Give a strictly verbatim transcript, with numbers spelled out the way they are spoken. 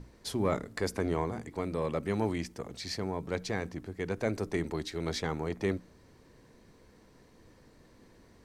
sua castagnola, e quando l'abbiamo visto ci siamo abbracciati perché da tanto tempo che ci conosciamo, ai tempi